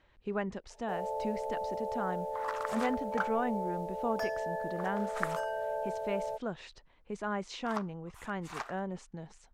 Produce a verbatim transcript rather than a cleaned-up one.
He went upstairs, two steps at a time, and entered the drawing room before Dixon could announce him, his face flushed, his eyes shining with kindly earnestness.